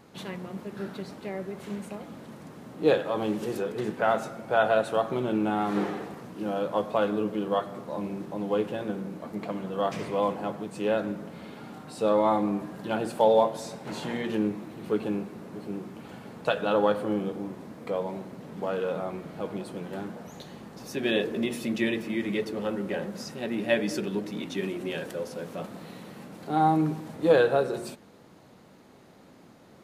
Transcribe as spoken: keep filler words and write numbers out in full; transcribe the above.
Shane Mumford with just Jarrod Witts in the side? Yeah, I mean, he's a he's a power, powerhouse ruckman, and um, you know, I played a little bit of ruck on, on the weekend, and I can come into the ruck as well and help Witsy out. And so, um, you know, his follow-ups is huge, and if we can we can take that away from him, it will go a long way to um, helping us win the game. It's been a, an interesting journey for you to get to one hundred games. How do you, how have you sort of looked at your journey in the A F L so far? Um, yeah, it has. It's